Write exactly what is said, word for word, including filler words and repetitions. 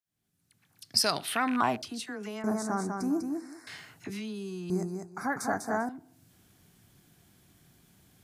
So, from my teacher, Liana Shanti, the heart chakra